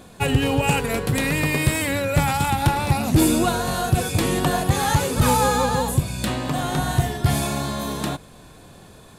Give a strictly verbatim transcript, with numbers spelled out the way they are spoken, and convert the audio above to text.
You are the pillar. You are the pillar I lost my life.